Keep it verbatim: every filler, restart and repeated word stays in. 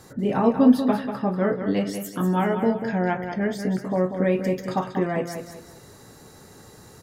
The album's back cover lists admirable characters incorporated copyrights.